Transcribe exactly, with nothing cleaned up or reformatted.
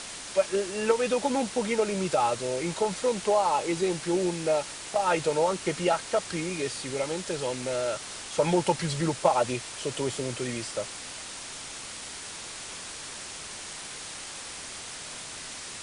Lo vedo come un pochino limitato in confronto a, esempio, un Python o anche P H P che sicuramente sono son molto più sviluppati sotto questo punto di vista.